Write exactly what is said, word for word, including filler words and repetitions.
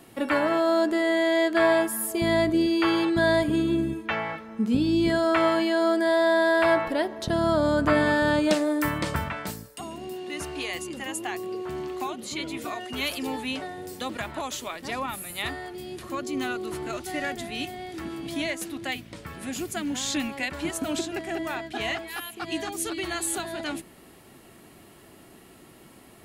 Devasya Dhimahi Dhiyo Yona Prachodaya. Tu jest pies i teraz tak, kot siedzi w oknie i mówi: dobra, poszła, działamy, nie? Wchodzi na lodówkę, otwiera drzwi, pies tutaj wyrzuca mu szynkę, pies tą szynkę łapie, idą sobie na sofę tam w